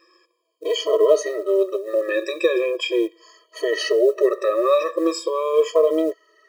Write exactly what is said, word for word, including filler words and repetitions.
E chorou assim, do, do momento em que a gente fechou o portão, ela já começou a choramingar.